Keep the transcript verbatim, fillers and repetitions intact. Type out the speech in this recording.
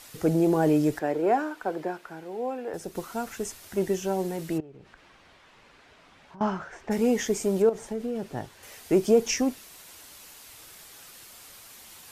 Поднимали якоря, когда король, запыхавшись, прибежал на берег. «Ах, старейший сеньор совета, ведь я чуть